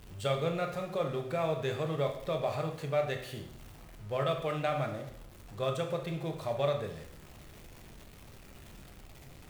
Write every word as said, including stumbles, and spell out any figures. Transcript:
ଜଗନ୍ନାଥଙ୍କ ଲୁଗା ଓ ଦେହରୁ ରକ୍ତ ବାହାରୁଥିବା ଦେଖି ବଡ଼ ପଣ୍ଡାମାନେ ଗଜପତିଙ୍କୁ ଖବର ଦେଲେ।